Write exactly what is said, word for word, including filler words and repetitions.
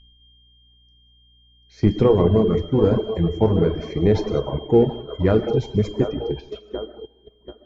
S'hi troba una obertura en forma de finestra-balcó i altres més petites.